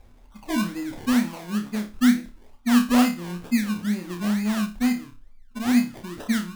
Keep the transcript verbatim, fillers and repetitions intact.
Accordingly, some of these